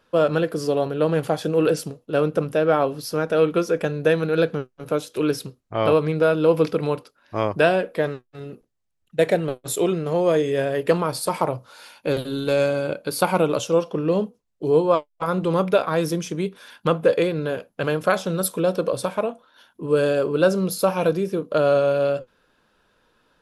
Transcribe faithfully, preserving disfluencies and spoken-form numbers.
هو ملك الظلام اللي هو ما ينفعش نقول اسمه، لو انت متابع او سمعت اول جزء كان دايما يقول لك ما ينفعش تقول اسمه. اللي اه. هو مين بقى؟ اللي هو فولترمورت. اه. ده كان ده كان مسؤول ان هو ي- يجمع السحرة، ال- السحرة الاشرار كلهم. وهو عنده مبدأ عايز يمشي بيه. مبدأ ايه؟ ان ما ينفعش الناس كلها تبقى سحرة، و... ولازم السحرة دي تبقى